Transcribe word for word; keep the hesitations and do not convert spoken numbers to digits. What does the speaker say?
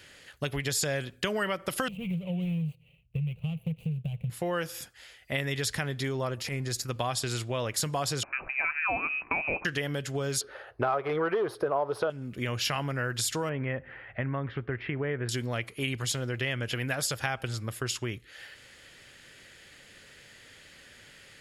like we just said, don't worry about the first week is always they make hotfixes back and forth, and they just kind of do a lot of changes to the bosses as well. Like some bosses, damage was not getting reduced, and all of a sudden, you know, shaman are destroying it, and monks with their chi wave is doing like eighty percent of their damage. I mean, that stuff happens in the first week.